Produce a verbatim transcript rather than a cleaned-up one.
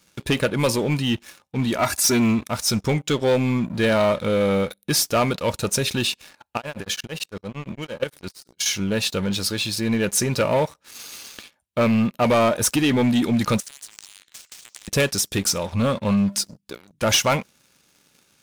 Pick hat immer so um die um die achtzehn Punkte rum. Der äh, ist damit auch tatsächlich einer der schlechteren. Nur der elfte ist schlechter, wenn ich das richtig sehe. Nee, der zehnte auch. Ähm, aber es geht eben um die um die Konstantität des Picks auch, ne? Und da schwankt